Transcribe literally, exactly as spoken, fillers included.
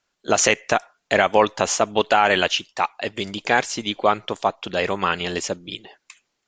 La setta era volta a sabotare la città e vendicarsi di quanto fatto dai Romani alle Sabine.